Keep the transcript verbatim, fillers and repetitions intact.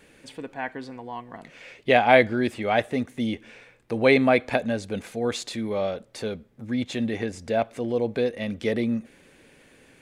for the Packers in the long run. Yeah, I agree with you. I think the the way Mike Pettine has been forced to uh, to reach into his depth a little bit and getting